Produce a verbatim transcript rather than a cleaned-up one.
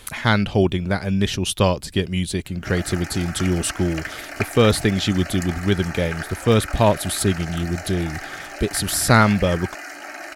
hand-holding that initial start to get music and creativity into your school, the first things you would do with rhythm games, the first parts of singing you would do, bits of samba,